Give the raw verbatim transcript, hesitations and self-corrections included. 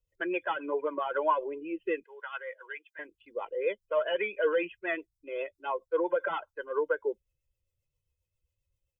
မနှစ်က November တုန်းကဝန်ကြီးအဆင့်ထိုးထားတဲ့ arrangement ရှိပါတယ်။ဆိုတော့အဲ့ဒီ arrangement နဲ့နောက်သူတို့ဘက်ကကျွန်တော်တို့ဘက်ကို